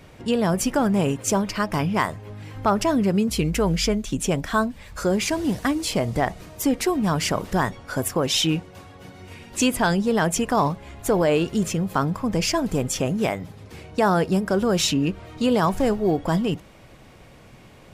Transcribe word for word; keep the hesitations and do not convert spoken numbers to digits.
医疗机构内交叉感染，保障人民群众身体健康和生命安全的最重要手段和措施。基层医疗机构作为疫情防控的哨点前沿，要严格落实医疗废物管理